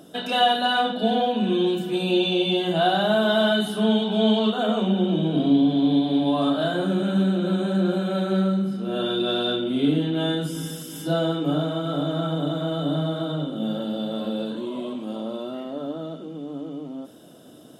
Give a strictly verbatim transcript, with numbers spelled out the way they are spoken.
لكم فيها سبلا وأنزل من السماء